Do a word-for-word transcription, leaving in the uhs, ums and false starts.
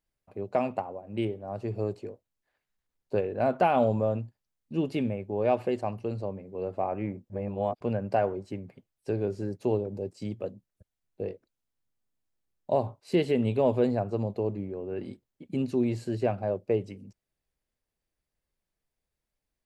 比如刚打完猎，然后去喝酒。对，然后当然我们入境美国要非常遵守美国的法律，美国不能带违禁品，这个是做人的基本。对，哦，谢谢你跟我分享这么多旅游的应注意事项还有背景。